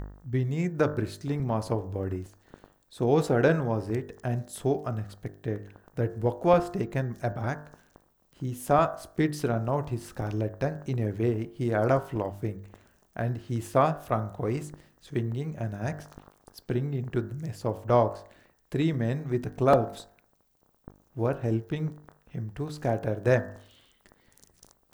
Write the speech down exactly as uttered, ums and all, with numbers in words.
beneath the bristling mass of bodies. So sudden was it and so unexpected that Buck was taken aback. He saw Spitz run out his scarlet tongue in a way he had of laughing, and he saw Francois, swinging an axe, spring into the mess of dogs. Three men with clubs were helping him to scatter them.